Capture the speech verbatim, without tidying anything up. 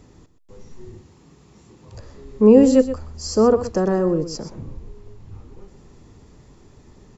music сорок вторая улица